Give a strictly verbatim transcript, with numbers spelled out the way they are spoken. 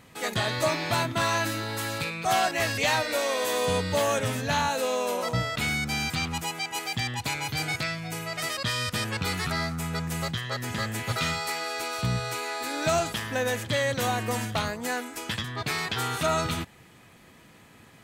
Que andar con Batman, con el diablo por un lado. Los plebes que lo acompañan son